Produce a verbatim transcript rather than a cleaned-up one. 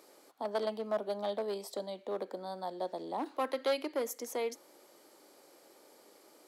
അതല്ലെങ്കിൽ മൃഗങ്ങളുടെ വേസ്റ്റ് ഒന്നും ഇട്ട് കൊടുക്കുന്നത് നല്ലതല്ല. പൊട്ടറ്റോയ്ക്ക് പെസ്റ്റിസൈഡ്സ്